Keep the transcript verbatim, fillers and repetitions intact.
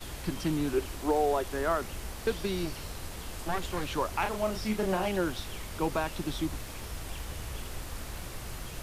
continue to roll like they are, could be, long story short, I don't want to see the Niners go back to the Super Bowl.